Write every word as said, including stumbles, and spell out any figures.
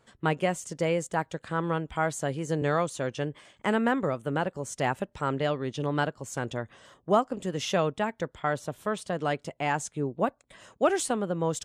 My guest today is Doctor Kamran Parsa. He's a neurosurgeon and a member of the medical staff at Palmdale Regional Medical Center. Welcome to the show, Doctor Parsa. First, I'd like to ask you, what what are some of the most